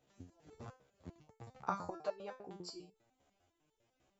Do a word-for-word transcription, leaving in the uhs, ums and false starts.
охота в Якутии.